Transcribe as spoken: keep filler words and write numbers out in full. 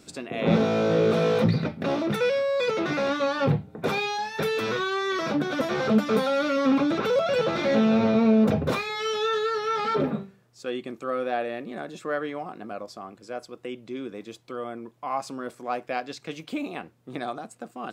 Just an A. So you can throw that in, you know, just wherever you want in a metal song, because that's what they do. They just throw in awesome riff like that just because you can. You know, that's the fun.